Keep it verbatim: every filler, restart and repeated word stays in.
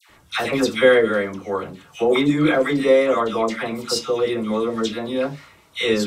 I think it's very, very important. What we do every day at our dog training facility in Northern Virginia is